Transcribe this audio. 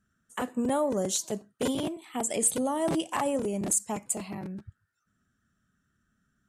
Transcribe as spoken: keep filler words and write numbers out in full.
Acknowledged that Bean has a slightly alien aspect to him.